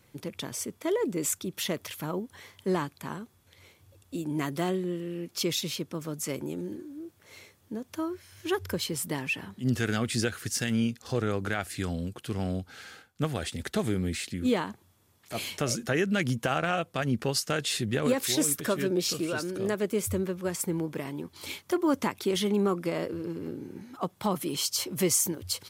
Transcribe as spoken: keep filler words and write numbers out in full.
te czasy teledysk i przetrwał lata i nadal cieszy się powodzeniem. No to rzadko się zdarza. Internauci zachwyceni choreografią, którą, no właśnie, kto wymyślił? Ja. Ta, ta, ta jedna gitara, pani postać, białe Ja tło wszystko się, wymyśliłam, wszystko. Nawet jestem we własnym ubraniu. To było tak, jeżeli mogę y, opowieść wysnuć.